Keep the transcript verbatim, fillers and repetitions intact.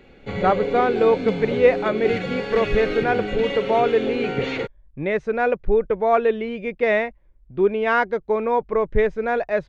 सबसँ लोकप्रिय अमेरिकी professional football league national football लीगकेँ दुनियाक कोनो प्रोफेशनल